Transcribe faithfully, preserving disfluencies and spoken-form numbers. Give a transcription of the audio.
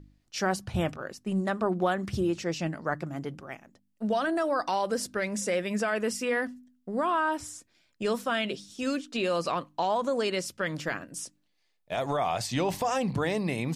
Trust Pampers, the number one pediatrician recommended brand. Want to know where all the spring savings are this year? Ross. You'll find huge deals on all the latest spring trends. At Ross, you'll find brand names